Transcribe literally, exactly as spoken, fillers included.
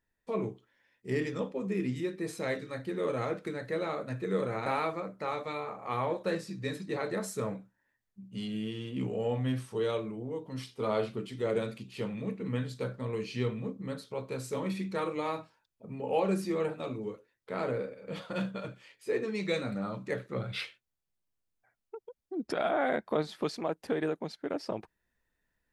falou. Ele não poderia ter saído naquele horário, porque naquela, naquele horário estava alta a incidência de radiação. E o homem foi à Lua com os trajes que eu te garanto que tinha muito menos tecnologia, muito menos proteção, e ficaram lá horas e horas na Lua. Cara, isso aí não me engana, não. O que é que tu acha? Então, é quase se fosse uma teoria da conspiração.